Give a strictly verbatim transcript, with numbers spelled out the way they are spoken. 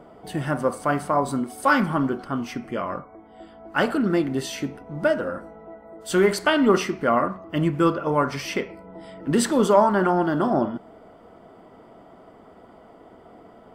to have a five thousand five hundred ton shipyard, I could make this ship better. So you expand your shipyard and you build a larger ship. And this goes on and on and on.